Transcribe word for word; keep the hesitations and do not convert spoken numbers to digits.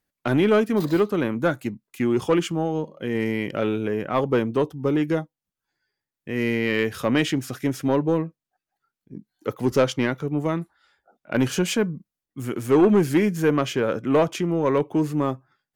אני לא הייתי מגביל אותו לעמדה, כי, כי הוא יכול לשמור אה, על אה, ארבע עמדות בליגה, אה, חמש אם משחקים סמול בול, הקבוצה השנייה כמובן, אני חושב ש... ו- והוא מביא את זה מה שלא הצ'ימור, לא קוזמה,